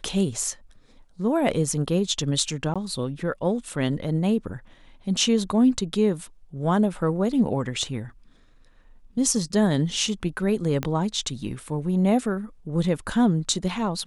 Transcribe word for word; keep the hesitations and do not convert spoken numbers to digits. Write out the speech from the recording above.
Case. Laura is engaged to Mister Dalzell, your old friend and neighbor, and she is going to give one of her wedding orders here. Missus Dunn should be greatly obliged to you, for we never would have come to the house